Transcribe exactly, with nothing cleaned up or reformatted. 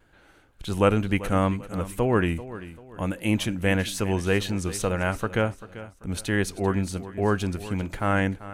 which has led him to become an authority on the ancient vanished civilizations of southern Africa, the mysterious origins of, origins of humankind,